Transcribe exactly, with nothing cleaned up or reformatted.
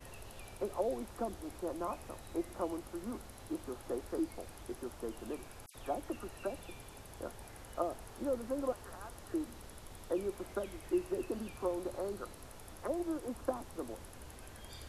It always comes, you can't not know. It's coming for you if you'll stay faithful, if you'll stay committed. That's the perspective. Yeah. Uh, you know, the thing about your attitude and your perspective is they can be prone to anger. Anger is fashionable.